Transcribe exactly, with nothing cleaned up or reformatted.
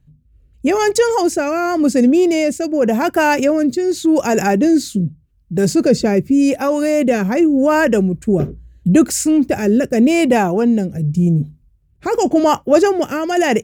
Yawancin Hausawa musulmi ne, saboda haka yawancinsu al'adunsu da suka shafi aure da haihuwa da mutuwa duk sun ta'allaka ne da wannan addini. Haka kuma wajen mu'amala da